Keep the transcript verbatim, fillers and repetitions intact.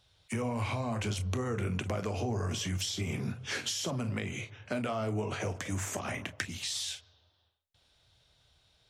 Your heart is burdened by the horrors you've seen. Summon me, and I will help you find peace.